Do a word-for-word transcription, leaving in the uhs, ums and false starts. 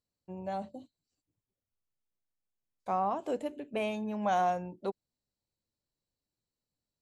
Ờ, có, tôi thích Big Bang nhưng mà đúng